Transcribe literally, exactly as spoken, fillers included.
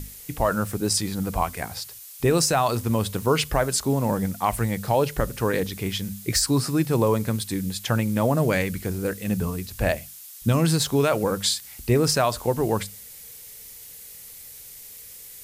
partner for this season of the podcast. De La Salle is the most diverse private school in Oregon, offering a college preparatory education exclusively to low-income students, turning no one away because of their inability to pay. Known as the school that works, De La Salle's corporate works